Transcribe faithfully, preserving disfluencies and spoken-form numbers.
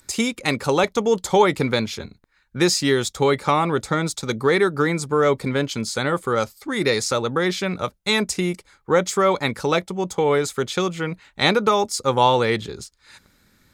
Teak and Collectible Toy Convention. This year's ToyCon returns to the Greater Greensboro Convention Center for a three-day celebration of antique, retro, and collectible toys for children and adults of all ages.